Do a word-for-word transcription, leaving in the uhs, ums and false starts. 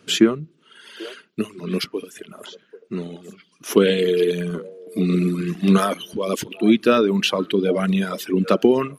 No, no, no os puedo decir nada. No, fue un, una jugada fortuita de un salto de Bania a hacer un tapón